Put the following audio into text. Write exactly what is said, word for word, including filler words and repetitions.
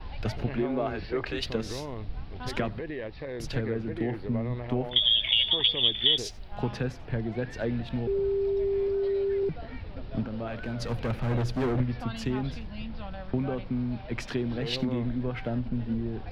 Das Problem war halt wirklich, dass es gab teilweise durften, durften Protest per Gesetz eigentlich nur. Und dann war halt ganz oft der Fall, dass wir irgendwie zu zehnt Hunderten extrem Rechten gegenüberstanden, die